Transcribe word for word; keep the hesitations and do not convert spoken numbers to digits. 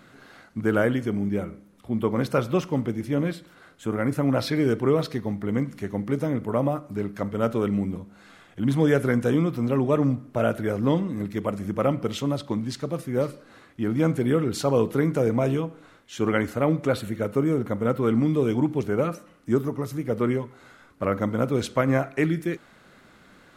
de la élite mundial. Junto con estas dos competiciones se organizan una serie de pruebas que, que completan el programa del Campeonato del Mundo. El mismo día treinta y uno tendrá lugar un paratriatlón en el que participarán personas con discapacidad y el día anterior, el sábado treinta de mayo, se organizará un clasificatorio del Campeonato del Mundo de grupos de edad y otro clasificatorio para el Campeonato de España élite.